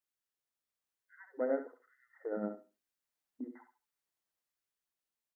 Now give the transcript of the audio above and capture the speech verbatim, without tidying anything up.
Bayağı ya.